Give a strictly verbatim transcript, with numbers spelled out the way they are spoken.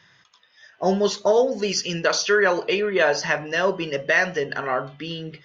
Almost all these industrial areas have now been abandoned and are being